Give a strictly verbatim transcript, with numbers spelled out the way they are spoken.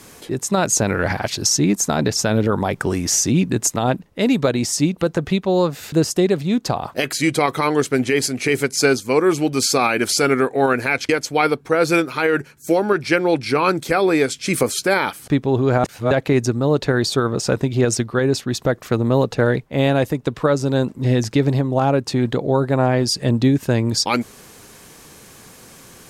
It's not Senator Hatch's seat. It's not Senator Mike Lee's seat. It's not anybody's seat but the people of the state of Utah. Ex-Utah Congressman Jason Chaffetz says voters will decide if Senator Orrin Hatch gets why the president hired former General John Kelly as chief of staff. People who have decades of military service, I think he has the greatest respect for the military. And I think the president has given him latitude to organize and do things. On